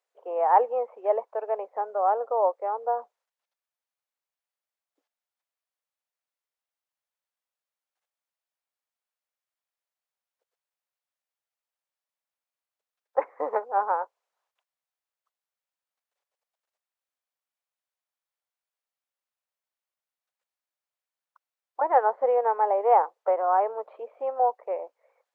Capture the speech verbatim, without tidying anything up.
que alguien si ya le está organizando algo o qué onda. Ajá. Bueno, no sería una mala idea, pero hay muchísimo que